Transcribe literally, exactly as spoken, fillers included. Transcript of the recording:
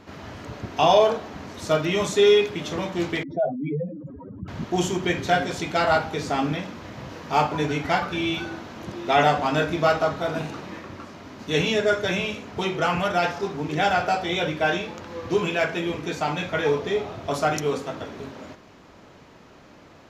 और सदियों से पिछड़ों की उपेक्षा हुई है। उस उपेक्षा के शिकार आपके सामने आपने देखा कि गाड़ा पानर की बात आप कर रहे हैं। यहीं अगर कहीं कोई ब्राह्मण राजपूत भूमिहार आता तो ये अधिकारी दुम हिलाते हुए उनके सामने खड़े होते और सारी व्यवस्था करते।